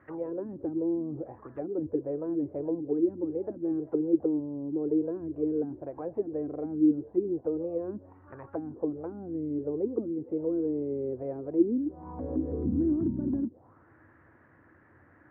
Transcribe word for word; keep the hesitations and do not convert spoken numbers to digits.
Mañana estamos escuchando este tema de Simón Huellas Bonitas de Antoñito Molina aquí en las frecuencias de Radio Sintonía en esta jornada de domingo diecinueve de abril. Mejor perder